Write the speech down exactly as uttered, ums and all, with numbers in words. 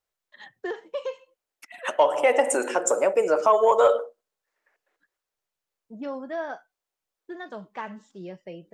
对，OK，这样子它怎样变成泡沫的？有的是那种干洗的肥皂，